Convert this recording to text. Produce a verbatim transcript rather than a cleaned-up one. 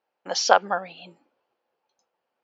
The submarine.